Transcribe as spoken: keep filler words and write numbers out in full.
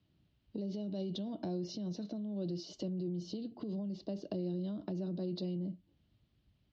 L'Azerbaïdjan a aussi un certain nombre de systèmes de missiles couvrant l'espace aérien azerbaïdjanais.